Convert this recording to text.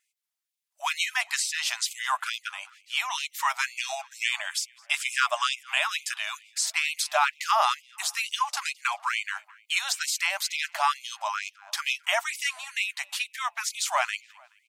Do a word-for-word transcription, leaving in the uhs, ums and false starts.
When you make decisions for your company, you look for the no-brainers. If you have a lot of mailing to do, Stamps dot com is the ultimate no-brainer. Use the Stamps dot com mobile app to make everything you need to keep your business running.